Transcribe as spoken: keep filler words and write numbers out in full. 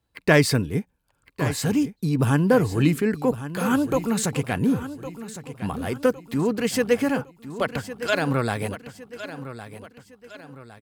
टाइसनले कसरी इभान्डर होलीफिल्डको कान टोक्न सकेका नि? मलाई त त्यो दृश्य देखेर पटक्क राम्रो लागेन।